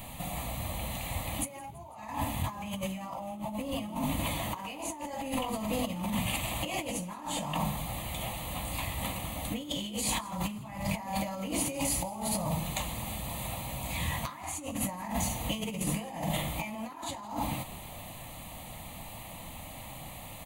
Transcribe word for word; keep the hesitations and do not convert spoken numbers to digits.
Therefore, having your own opinion against other people's opinion, it is natural. We each have different characteristics also. I think that it is good and natural